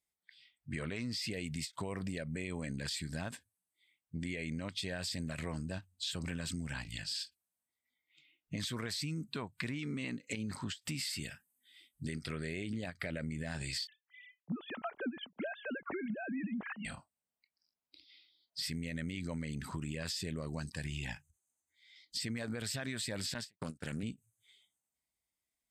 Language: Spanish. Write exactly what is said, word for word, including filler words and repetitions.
Violencia y discordia veo en la ciudad, día y noche hacen la ronda sobre las murallas. En su recinto crimen e injusticia, dentro de ella calamidades. No se aparta de su plaza la crueldad y el engaño. Si mi enemigo me injuriase, lo aguantaría. Si mi adversario se alzase contra mí,